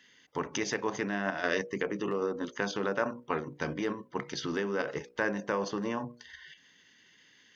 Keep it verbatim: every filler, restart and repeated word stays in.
¿Por qué se acogen a, a este capítulo en el caso de la T A M? Por, también porque su deuda está en Estados Unidos.